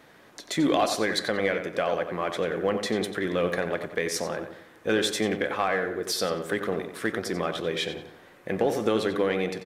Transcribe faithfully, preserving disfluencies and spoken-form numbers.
two oscillators coming out of the dial-like modulator. One tune's pretty low, kind of like a bass line. The other's tuned a bit higher with some frequency frequency modulation. And both of those are going into